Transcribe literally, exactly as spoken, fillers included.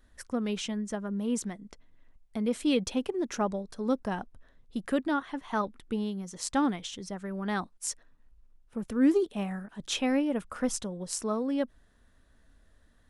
exclamations of amazement, and if he had taken the trouble to look up, he could not have helped being as astonished as everyone else. For through the air a chariot of crystal was slowly approaching.